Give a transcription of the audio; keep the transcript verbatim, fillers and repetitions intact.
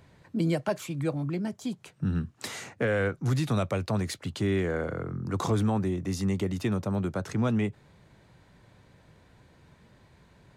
Mais il n'y a pas de figure emblématique. Mmh. Euh, vous dites on n'a pas le temps d'expliquer euh, le creusement des, des inégalités, notamment de patrimoine, mais